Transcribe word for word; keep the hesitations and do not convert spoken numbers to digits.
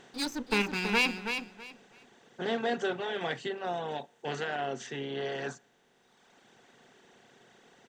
Yo super bebé. No inventes, no me imagino, o sea, si es